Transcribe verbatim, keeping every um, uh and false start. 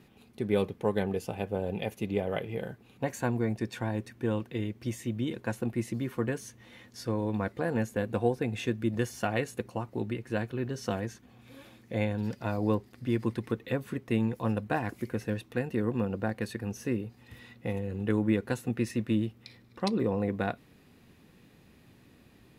to be able to program this. I have an F T D I right here. Next, I'm going to try to build a P C B, a custom P C B for this. So my plan is that the whole thing should be this size. The clock will be exactly this size. And I will be able to put everything on the back because there's plenty of room on the back, as you can see. And there will be a custom P C B, probably only about